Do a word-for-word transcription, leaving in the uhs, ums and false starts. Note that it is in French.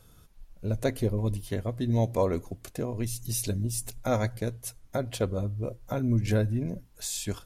L'attaque est revendiquée rapidement par le groupe terroriste islamiste Harakat al-Chabab al-Moudjahidine sur